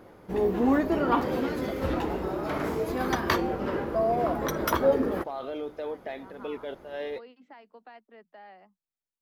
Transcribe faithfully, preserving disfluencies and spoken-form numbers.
뭐, 뭘 들으라. पागल होता है वो, टाइम ट्रेवल करता है, कोई साइकोपैथ रहता है।